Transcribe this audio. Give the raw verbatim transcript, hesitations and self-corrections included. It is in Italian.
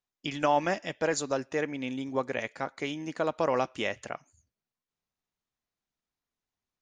Il nome è preso dal termine in lingua greca che indica la parola pietra.